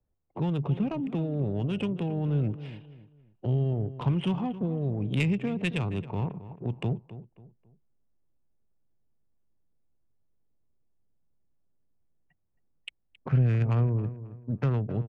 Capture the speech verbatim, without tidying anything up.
그거는 그 사람도 어느 정도는 어 감수하고 이해해줘야 되지 않을까? 그것도? 그래, 아유, 일단 뭐